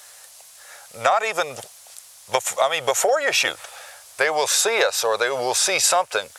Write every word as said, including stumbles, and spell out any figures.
not even, bef- I mean, before you shoot. They will see us or they will see something